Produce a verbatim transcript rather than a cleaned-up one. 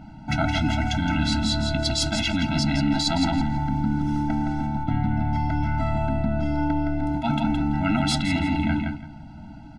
Attraction factor is, is, is especially busy in the summer. But we're not staying here.